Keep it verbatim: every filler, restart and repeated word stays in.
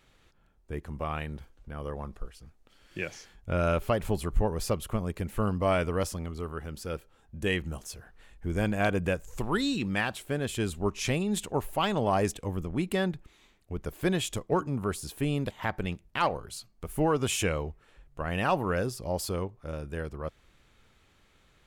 They combined. Now they're one person. Yes. Uh, Fightful's report was subsequently confirmed by the Wrestling Observer himself, Dave Meltzer, who then added that three match finishes were changed or finalized over the weekend, with the finish to Orton versus Fiend happening hours before the show. Brian Alvarez, also uh, there, the